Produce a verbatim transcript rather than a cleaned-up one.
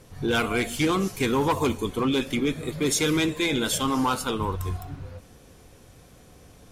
La región quedó bajo el control del Tíbet, especialmente en la zona más al norte.